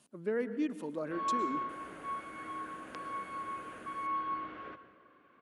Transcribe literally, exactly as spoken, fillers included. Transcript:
A very beautiful daughter, too.